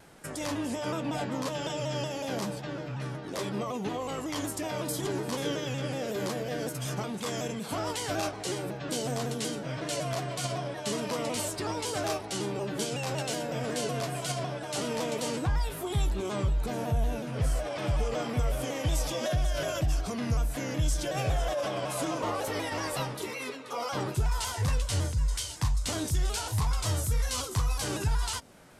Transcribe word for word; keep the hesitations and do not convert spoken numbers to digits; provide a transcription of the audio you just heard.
Getting held my breath, made my worries down to rest. I'm getting higher again. The world's stronger in the west. I'm living life with no glass, but I'm not finished yet. I'm not finished yet. So watch me as I keep on climbing until I find silver light.